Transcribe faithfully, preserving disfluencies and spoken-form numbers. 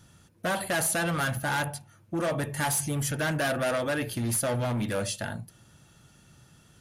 برخی از سر منفعت او را به تسلیم شدن در برابر کلیسا وامی داشتند.